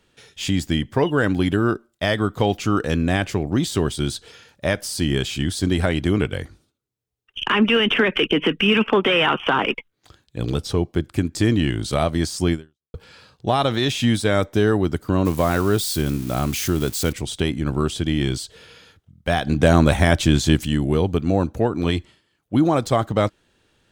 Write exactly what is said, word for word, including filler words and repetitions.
She's the program leader, agriculture and natural resources at C S U. Cindy, how are you doing today? I'm doing terrific. It's a beautiful day outside. And let's hope it continues. Obviously, there's a lot of issues out there with the coronavirus, and I'm sure that Central State University is batting down the hatches, if you will. But more importantly, we want to talk about